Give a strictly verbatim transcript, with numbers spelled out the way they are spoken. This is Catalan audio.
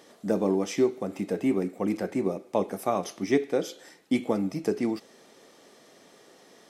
d'avaluació quantitativa i qualitativa pel que fa als projectes i quantitatius